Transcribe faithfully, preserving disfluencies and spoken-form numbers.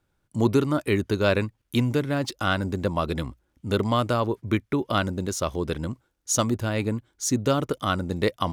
മുതിർന്ന എഴുത്തുകാരൻ ഇന്ദർ രാജ് ആനന്ദിന്റെ മകനും നിർമ്മാതാവ് ബിട്ടു ആനന്ദിന്റെ സഹോദരനും സംവിധായകൻ സിദ്ധാർത്ഥ് ആനന്ദിന്റെ അമ്മ